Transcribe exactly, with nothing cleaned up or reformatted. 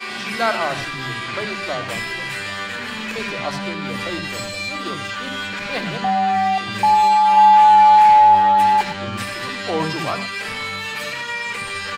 Kimler aşıktır? Kayıtlardan. Peki askeriyle kayıtlarından ne diyoruz ki? Mehmet borcu var.